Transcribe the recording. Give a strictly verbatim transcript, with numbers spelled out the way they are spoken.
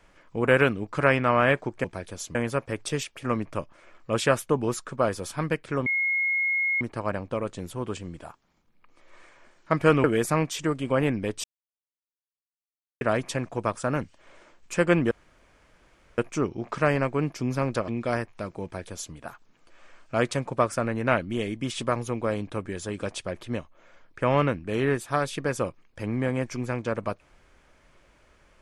오렐은 우크라이나와의 국경을 밝혔습니다. 에서 백칠십 킬로미터, 러시아 수도 모스크바에서 삼백 킬로미터가량 떨어진 소도시입니다. 한편 외상치료기관인 매치 라이첸코 박사는 최근 몇 주 우크라이나군 중상자가 응가했다고 밝혔습니다. 라이첸코 박사는 이날 미 에이비씨 방송과의 인터뷰에서 이같이 밝히며 병원은 매일 사십에서 백 명의 중상자를